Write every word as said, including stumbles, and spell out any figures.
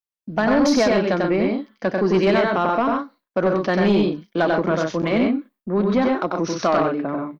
Va anunciar-li també que acudirien al Papa per obtenir la corresponent butlla apostòlica.